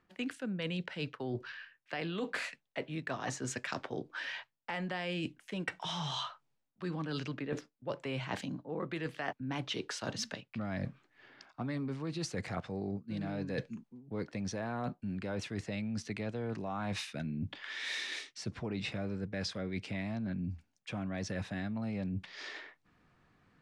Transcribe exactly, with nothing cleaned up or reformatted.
I think for many people, they look at you guys as a couple and they think, oh, we want a little bit of what they're having or a bit of that magic, so to speak. Right. I mean, we're just a couple, you know, mm. that work things out and go through things together, life, and support each other the best way we can and try and raise our family. And